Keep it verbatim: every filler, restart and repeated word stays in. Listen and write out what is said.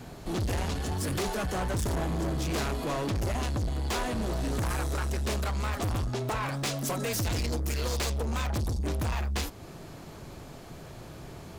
sendo tratadas como um dia qualquer. Vai modular pra ter tão dramático. Para, só deixa aí no piloto automático.